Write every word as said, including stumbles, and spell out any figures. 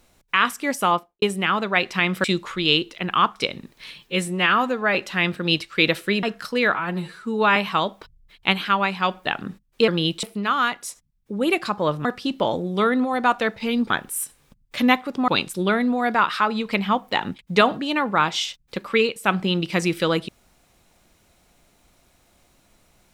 ask yourself, is now the right time for to create an opt-in? Is now the right time for me to create a free, like clear on who I help and how I help them? If me, if not, wait a couple of more people, learn more about their pain points, connect with more points, learn more about how you can help them. Don't be in a rush to create something because you feel like you